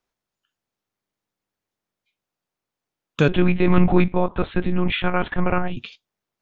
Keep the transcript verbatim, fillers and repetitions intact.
Dydw i ddim yn gwybod os ydyn nhw'n siarad Cymraeg.